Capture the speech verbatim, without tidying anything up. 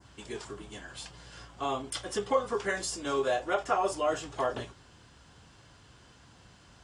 be good for beginners. Um, it's important for parents to know that reptiles, large and part, make